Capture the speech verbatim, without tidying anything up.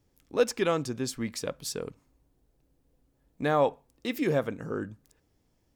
Let's get on to this week's episode. Now, if you haven't heard,